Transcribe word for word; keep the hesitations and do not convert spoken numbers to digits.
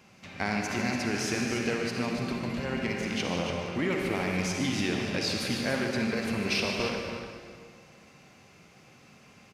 And the answer is simple, there is nothing to compare against each other. Real flying is easier, as you feed everything back from the shuttle